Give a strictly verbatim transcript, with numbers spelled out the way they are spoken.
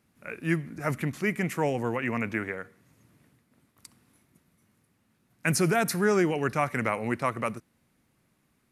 You have complete control over what you want to do here. And so that's really what we're talking about when we talk about the